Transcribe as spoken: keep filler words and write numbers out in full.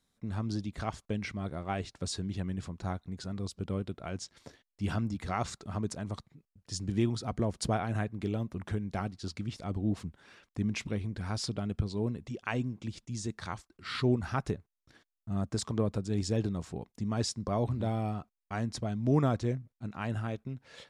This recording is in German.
haben sie die Kraft-Benchmark erreicht, was für mich am Ende vom Tag nichts anderes bedeutet, als die haben die Kraft, haben jetzt einfach diesen Bewegungsablauf, zwei Einheiten gelernt und können da dieses Gewicht abrufen. Dementsprechend hast du da eine Person, die eigentlich diese Kraft schon hatte. Das kommt aber tatsächlich seltener vor. Die meisten brauchen da ein, zwei Monate an Einheiten,